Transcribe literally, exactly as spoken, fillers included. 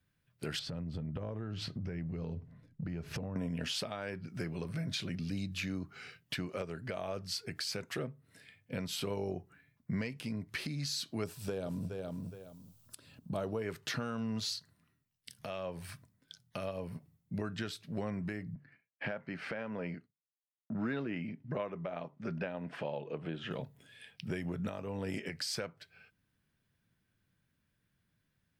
their sons and daughters. They will be a thorn in your side. They will eventually lead you to other gods, et cetera. And so making peace with them, them, them, by way of terms of, of we're just one big happy family, really brought about the downfall of Israel. They would not only accept